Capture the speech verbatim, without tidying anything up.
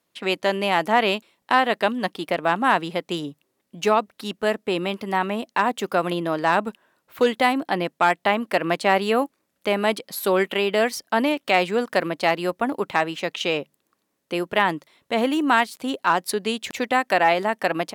વેતનને આધારે આ રકમ નક્કી કરવામાં આવી હતી. જોબ કીપર પેમેન્ટ નામે આ ચૂકવણીનો લાભ ફૂલ ટાઈમ અને પાર્ટ ટાઈમ કર્મચારીઓ તેમજ સોલ ટ્રેડર્સ અને કેઝ્યુઅલ કર્મચારીઓ પણ ઉઠાવી શકશે. તે ઉપરાંત પહેલી માર્ચથી આજ સુધી છૂટા કરાયેલા કર્મચારી